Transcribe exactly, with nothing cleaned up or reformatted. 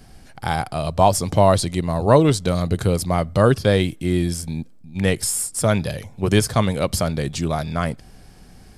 I uh, bought some parts to get my rotors done because my birthday is n- next Sunday. Well, this coming up Sunday, July ninth.